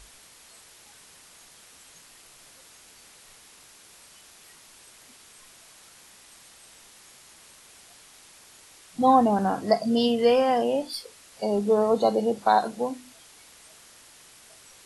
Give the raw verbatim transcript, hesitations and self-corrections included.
No, no, no. La- mi idea es, eh, luego ya dejé pago